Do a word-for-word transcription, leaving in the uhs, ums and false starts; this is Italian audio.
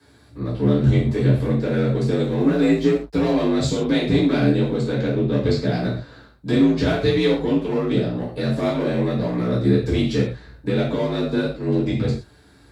naturalmente affrontare la questione con una legge, trova un assorbente in bagno, questo è accaduto a Pescara, denunciatevi o controlliamo, e a farlo è una donna, la direttrice della Conad di Pescara.